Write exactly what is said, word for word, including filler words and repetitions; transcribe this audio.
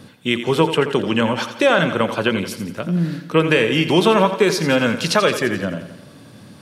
이 고속철도 운영을 확대하는 그런 과정이 있습니다. 음. 그런데 이 노선을 확대했으면 기차가 있어야 되잖아요.